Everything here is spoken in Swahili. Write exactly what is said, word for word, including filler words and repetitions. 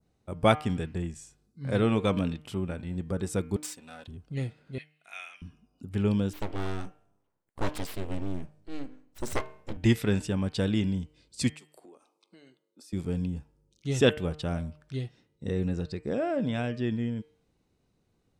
uh, back in the days. Mm. I don't know kama ni true na nini, but it's a good scenario. Yeah, yeah. Um, vile umesema kwa souvenir. Mm. Sasa difference ya machali ni si uchukua. Mm. Souvenir. Yeah. Si atuachani. Yeah. Yeah, unaweza take eh ni aje nini.